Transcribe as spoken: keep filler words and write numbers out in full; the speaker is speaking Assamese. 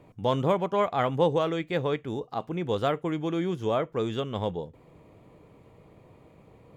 বন্ধৰ বতৰ আৰম্ভ হোৱালৈকে হয়তো আপুনি বজাৰ কৰিবলৈও যোৱাৰ প্ৰয়োজন নহ'ব